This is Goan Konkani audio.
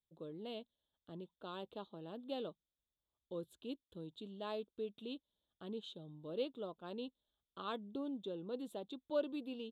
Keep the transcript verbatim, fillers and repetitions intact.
उगडलें आनी काळख्या हॉलांत गेलों. अचकीत थंयची लायट पेटली आनी शंबरेक लोकांनी आड्डून जल्मदिसाचीं परबीं दिलीं.